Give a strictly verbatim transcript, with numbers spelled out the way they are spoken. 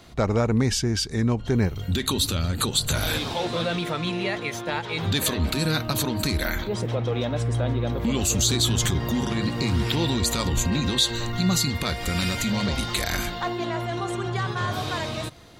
Tardar meses en obtener. De costa a costa. Toda mi familia está en... De frontera a frontera. Las ecuatorianas que están llegando... Los sucesos que ocurren en todo Estados Unidos y más impactan a Latinoamérica. A quien le hacemos un llamado para que...